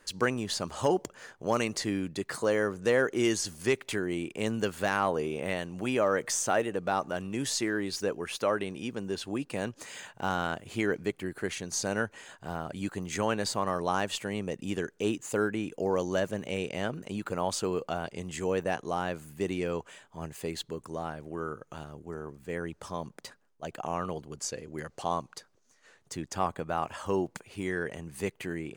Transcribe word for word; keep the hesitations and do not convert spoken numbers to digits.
bring you some hope, wanting to declare there is victory in the valley. And we are excited about the new series that we're starting even this weekend uh, here at Victory Christian Center. Uh, you can join us on our live stream at either eight thirty or eleven a.m. And you can also uh, enjoy that live video on Facebook Live. We're, uh, we're very pumped, like Arnold would say, we are pumped to talk about hope here and victory